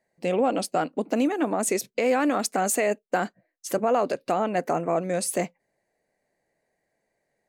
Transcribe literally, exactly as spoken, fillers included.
luonnostaan. Mutta nimenomaan siis ei ainoastaan se, että sitä palautetta annetaan, vaan myös se,